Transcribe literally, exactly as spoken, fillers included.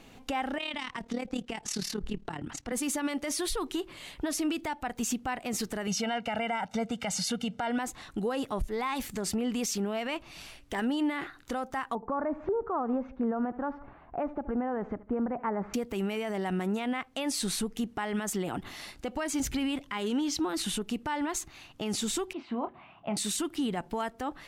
Carrera Atlética Suzuki Palmas. Precisamente Suzuki nos invita a participar en su tradicional Carrera Atlética Suzuki Palmas Way of Life dos mil diecinueve. Camina, trota o corre cinco o diez kilómetros este primero de septiembre a las siete y media de la mañana en Suzuki Palmas, León. Te puedes inscribir ahí mismo en Suzuki Palmas, en Suzuki Sur, en Suzuki Irapuato